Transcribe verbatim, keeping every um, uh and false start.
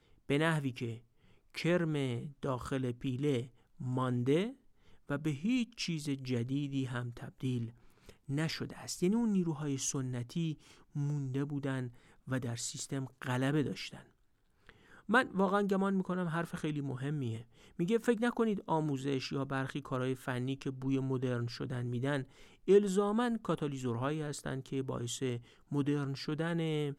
به نحوی که کرم داخل پیله مانده و به هیچ چیز جدیدی هم تبدیل نشده است. یعنی اون نیروهای سنتی مونده بودن و در سیستم غلبه داشتن. من واقعا گمان میکنم حرف خیلی مهمیه. میگه فکر نکنید آموزش یا برخی کارهای فنی که بوی مدرن شدن میدن الزاماً کاتالیزورهایی هستن که باعث مدرن شدن